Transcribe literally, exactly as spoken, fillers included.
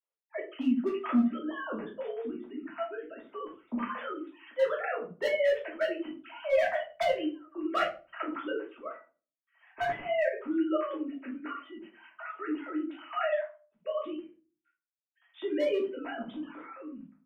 Her teeth, which until now has always been covered by soft smiles, they were now bared and ready to tear at any who might come close to her. Her hair grew long and matted, covering her entire body. She made the mountain her home,